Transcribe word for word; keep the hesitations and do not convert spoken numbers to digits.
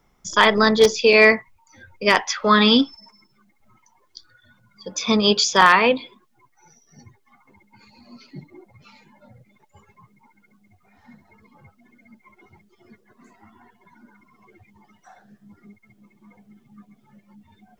Side lunges here, we got twenty, so ten each side.